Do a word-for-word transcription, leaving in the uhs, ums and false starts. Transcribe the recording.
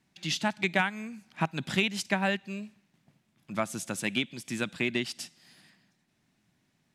die Stadt gegangen, hat eine Predigt gehalten. Und was ist das Ergebnis dieser Predigt?